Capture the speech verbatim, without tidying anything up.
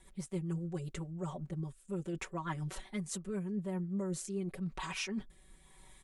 Is there no way to rob them of further triumph and spurn their mercy and compassion?